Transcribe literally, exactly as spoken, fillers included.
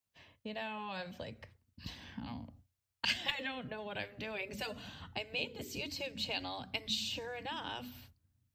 you know, I'm like, I don't, I don't know what I'm doing. So I made this YouTube channel, and sure enough,